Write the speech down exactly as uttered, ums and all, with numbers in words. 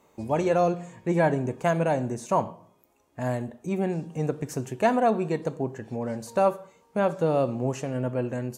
worry at all regarding the camera in this ROM. And even in the Pixel three camera we get the portrait mode and stuff. We have the motion enabled and